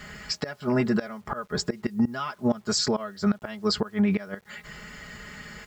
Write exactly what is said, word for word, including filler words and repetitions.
definitely did that on purpose. They did not want the Slargs and the Pangolins working together.